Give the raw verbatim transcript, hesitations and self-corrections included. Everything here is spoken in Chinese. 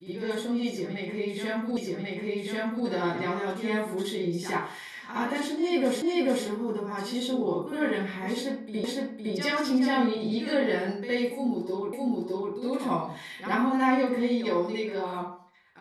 一个兄弟姐妹可以相互姐妹可以相互的聊聊天，扶持一下。啊，但是那个那个时候的话，其实我个人还是比是比较倾向于一个人被父母独父母独独宠，然后呢又可以有那个